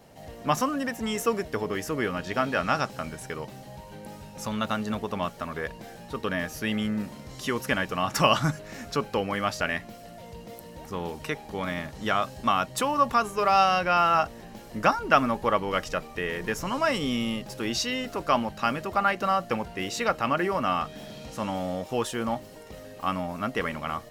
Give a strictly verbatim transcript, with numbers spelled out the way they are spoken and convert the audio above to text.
まあそんなに別に急ぐってほど急ぐような時間ではなかったんですけど、そんな感じのこともあったので、ちょっとね睡眠気をつけないとなとはちょっと思いましたね。そう結構ね、いやまあちょうどパズドラがガンダムのコラボが来ちゃって、でその前にちょっと石とかも貯めとかないとなって思って、石が貯まるようなその報酬のあのなんて言えばいいのかな、